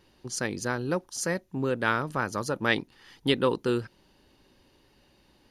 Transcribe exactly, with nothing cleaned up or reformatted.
xảy ra lốc sét, mưa đá và gió giật mạnh, nhiệt độ từ